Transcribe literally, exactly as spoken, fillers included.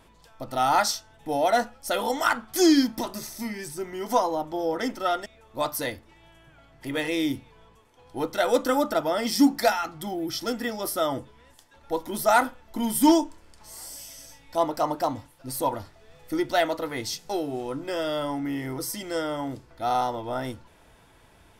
Para trás. Bora. Sai o remate. Para a defesa, meu. Vá lá, bora. Entrar. Götze. Ribéry. Outra, outra, outra. Bem jogado. Excelente triangulação. Pode cruzar. Cruzou. Calma, calma, calma. Da sobra. Filipe Lahm outra vez. Oh, não, meu. Assim não. Calma, bem.